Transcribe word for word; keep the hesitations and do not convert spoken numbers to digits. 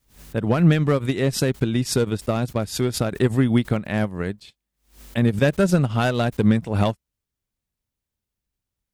that one member of the S A Police Service dies by suicide every week on average, and if that doesn't highlight the mental health